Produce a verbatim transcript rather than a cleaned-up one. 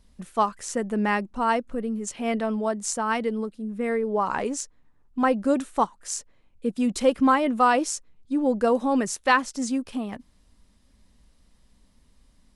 Fox, said the magpie, putting his hand on one side and looking very wise. My good fox, if you take my advice, you will go home as fast as you can.